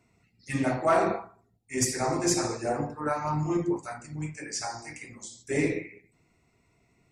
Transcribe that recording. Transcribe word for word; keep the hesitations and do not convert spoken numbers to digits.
en la cual esperamos desarrollar un programa muy importante y muy interesante que nos dé